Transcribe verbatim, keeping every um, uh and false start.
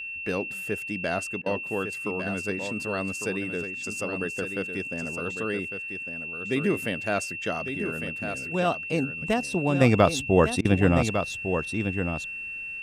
built fifty basketball built courts fifty for organizations around the city to, to celebrate their fiftieth anniversary. They do a fantastic job they here. Do a fantastic in the well, job and that's the one thing about sports. Even if you're not about sports, even if you're not.